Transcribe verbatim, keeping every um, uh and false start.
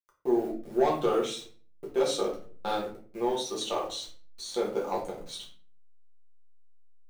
who wanders the desert and knows the stars, said the alchemist.